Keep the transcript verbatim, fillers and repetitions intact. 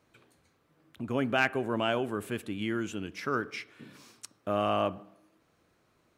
Going back over my over fifty years in a church, uh,